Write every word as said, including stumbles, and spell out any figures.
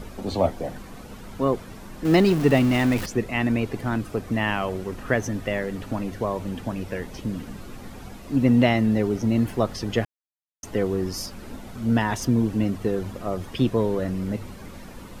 What to select there? Well, many of the dynamics that animate the conflict now were present there in twenty twelve and twenty thirteen. Even then, there was an influx of jihadists, there was mass movement of, of people and